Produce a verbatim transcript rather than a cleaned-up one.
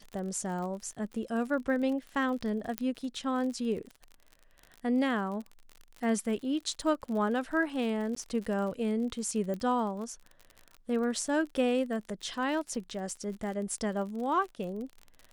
themselves at the overbrimming fountain of Yuki-chan's youth, and now, as they each took one of her hands to go in to see the dolls, they were so gay that the child suggested that instead of walking,